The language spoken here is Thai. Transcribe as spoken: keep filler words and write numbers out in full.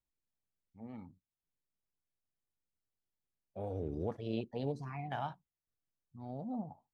อืมโอ้โหตีตีผู้ชายเหรอโอ้